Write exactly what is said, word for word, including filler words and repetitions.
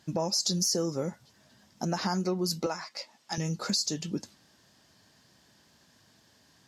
embossed in silver, and the handle was black and encrusted with